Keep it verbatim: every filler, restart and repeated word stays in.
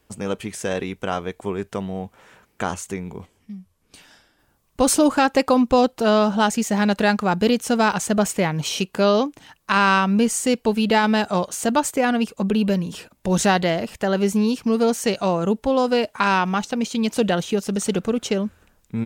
z nejlepších sérií právě kvůli tomu castingu. Posloucháte Kompot, hlásí se Hana Trojanková-Biricová a Sebastian Šikl a my si povídáme o Sebastianových oblíbených pořadech televizních. Mluvil jsi o RuPaulovi a máš tam ještě něco dalšího, co by si doporučil?